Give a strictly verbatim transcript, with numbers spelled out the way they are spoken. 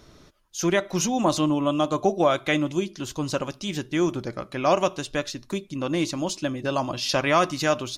Suryakusuma sõnul on aga kogu aeg käinud võitlus konservatiivsete jõududega, kelle arvates peaksid kõik Indoneesia moslemid elama šariaadi seadus